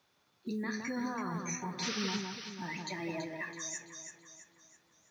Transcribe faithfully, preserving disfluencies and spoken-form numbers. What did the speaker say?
Il marquera un grand tournant dans la carrière de l'artiste.